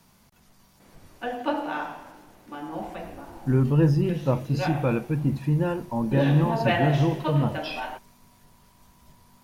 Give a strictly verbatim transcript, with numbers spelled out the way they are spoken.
Le Brésil participe à la petite finale en gagnant ses deux autres matchs.